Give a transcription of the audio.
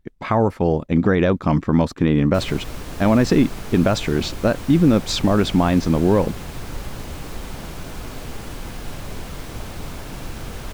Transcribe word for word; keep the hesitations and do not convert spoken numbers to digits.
powerful and great outcome for most Canadian investors. And when I say investors, that even the smartest minds in the world